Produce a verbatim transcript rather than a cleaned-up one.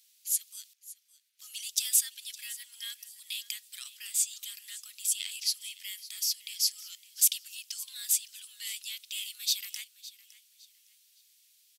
Sebut. Pemilik jasa penyeberangan mengaku nekat beroperasi karena kondisi air Sungai Brantas sudah surut. Meski begitu, masih belum banyak dari masyarakat